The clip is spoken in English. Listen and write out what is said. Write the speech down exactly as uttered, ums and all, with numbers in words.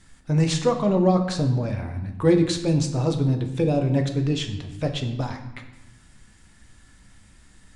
And they struck on a rock somewhere, and at great expense the husband had to fit out an expedition to fetch him back.